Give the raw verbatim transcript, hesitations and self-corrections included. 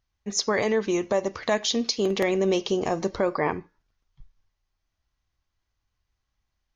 Participants were interviewed by the production team during the making of the program.